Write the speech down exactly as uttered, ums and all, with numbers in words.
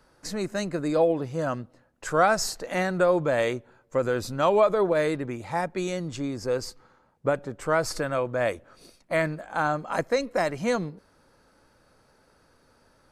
Makes me think of the old hymn, "Trust and obey, for there's no other way to be happy in Jesus but to trust and obey." And um, I think that hymn